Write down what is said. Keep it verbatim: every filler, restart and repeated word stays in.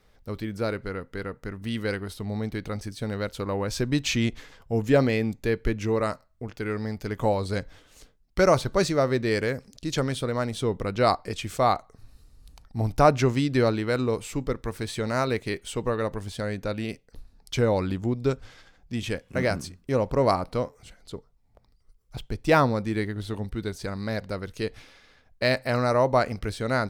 da utilizzare per, per, per vivere questo momento di transizione verso la U S B C, ovviamente peggiora ulteriormente le cose. Però se poi si va a vedere, chi ci ha messo le mani sopra già e ci fa montaggio video a livello super professionale, che sopra quella professionalità lì c'è Hollywood, dice ragazzi, io l'ho provato, cioè, insomma, aspettiamo a dire che questo computer sia una merda, perché è, è una roba impressionante.